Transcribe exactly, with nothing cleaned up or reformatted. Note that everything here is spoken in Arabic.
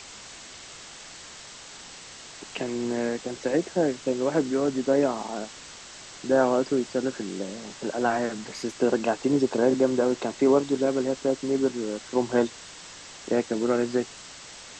كان كان ساعتها كان الواحد بيقعد يضيع يضيع وقته ويتسلى في ال- في الألعاب. بس انت رجعتني ذكريات جامدة أوي. كان في برضه اللعبة اللي هي بتاعت نيبر فروم هيل، اللي هي كانوا بيقولوا عليها ازاي